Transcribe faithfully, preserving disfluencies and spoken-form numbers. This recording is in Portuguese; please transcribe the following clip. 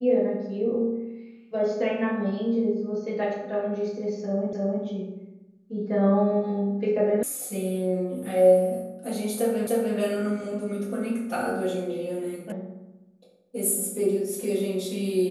naquilo, vai te trair na mente, às vezes você tá, tipo, tá num dia estressante, então fica bem. Sim, é, a gente tá, vi- tá vivendo num mundo muito conectado hoje em dia, né? Esses períodos que a gente